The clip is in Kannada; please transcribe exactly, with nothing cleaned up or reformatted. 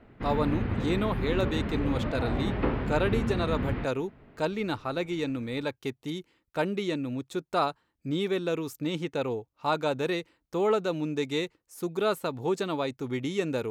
ಅವನು ಏನೋ ಹೇಳಬೇಕೆನ್ನುವಷ್ಟರಲ್ಲಿ ಕರಡಿ-ಜನರ ಭಟ್ಟರು ಕಲ್ಲಿನ ಹಲಗೆಯನ್ನು ಮೇಲಕ್ಕೆತ್ತಿ ಕಂಡಿಯನ್ನು ಮುಚ್ಚುತ್ತಾ ನೀವೆಲ್ಲರೂ ಸ್ನೇಹಿತರೋ ಹಾಗಾದರೆ ತೋಳದ ಮುಂದೆಗೆ ಸುಗ್ರಾಸ ಭೋಜನವಾಯ್ತು ಬಿಡಿ ಎಂದರು